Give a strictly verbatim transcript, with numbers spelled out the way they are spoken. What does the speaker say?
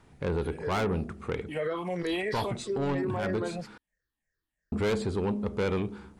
as a requirement to pray. Prophet's own habits, dress, his own apparel